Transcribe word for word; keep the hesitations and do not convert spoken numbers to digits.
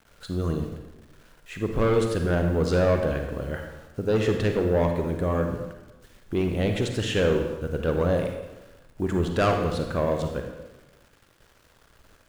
Lillian. She proposed to Mademoiselle Danglars that they should take a walk in the garden, being anxious to show that the delay, which was doubtless a cause of it,